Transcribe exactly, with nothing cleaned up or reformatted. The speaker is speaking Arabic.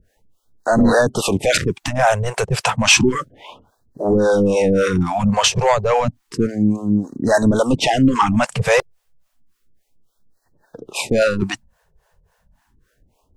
انا وقعت في الفخ بتاع ان انت تفتح مشروع والمشروع دوت يعني ما لمتش عنه معلومات كفايه، فبالتالي